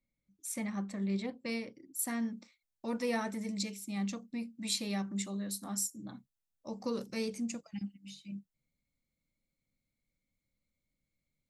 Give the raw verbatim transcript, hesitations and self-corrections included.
seni hatırlayacak ve sen orada yad edileceksin. Yani çok büyük bir şey yapmış oluyorsun aslında. Okul, eğitim çok önemli bir şey.